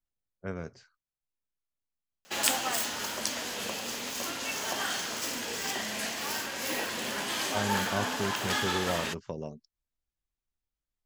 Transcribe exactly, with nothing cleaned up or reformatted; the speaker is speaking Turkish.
Evet. Aynen, alt boyut motoru vardı falan.